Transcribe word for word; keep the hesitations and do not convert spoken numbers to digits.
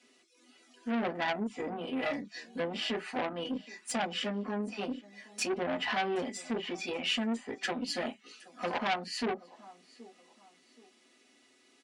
若男子女人能视佛名，再生恭敬，即得超越四十劫生死重罪，何况速